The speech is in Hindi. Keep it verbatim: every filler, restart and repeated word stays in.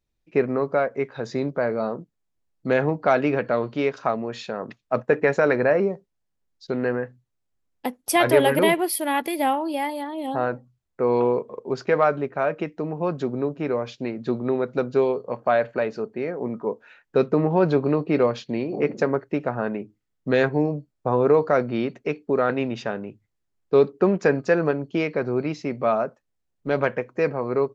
किरणों का एक हसीन पैगाम, मैं हूँ काली घटाओं की एक खामोश शाम। अब तक कैसा लग रहा है ये सुनने में? अच्छा तो आगे लग रहा बढ़ूं? है, बस सुनाते जाओ। या या या हाँ। तो उसके बाद लिखा कि तुम हो जुगनू की रोशनी, जुगनू मतलब जो फायर फ्लाइज होती है उनको। तो तुम हो जुगनू की रोशनी, एक चमकती कहानी, मैं हूँ भंवरों का गीत, एक पुरानी निशानी। तो तुम चंचल मन की एक अधूरी सी बात, मैं भटकते भंवरों